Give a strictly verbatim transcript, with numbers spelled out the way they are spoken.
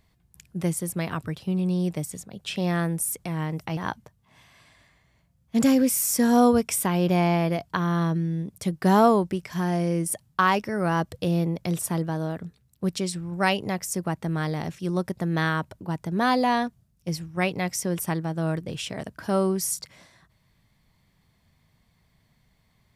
This is my opportunity. This is my chance. And I up. And I was so excited um, to go because I grew up in El Salvador, which is right next to Guatemala. If you look at the map, Guatemala is right next to El Salvador. They share the coast.